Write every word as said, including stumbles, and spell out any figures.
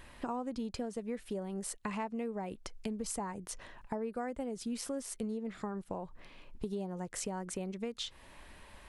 all the details of your feelings. I have no right, and besides, I regard that as useless and even harmful, began Alexei Alexandrovitch.